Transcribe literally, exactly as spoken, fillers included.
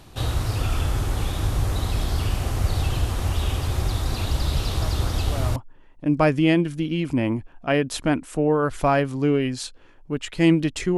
And by the end of the evening, I had spent four or five louis, which came to two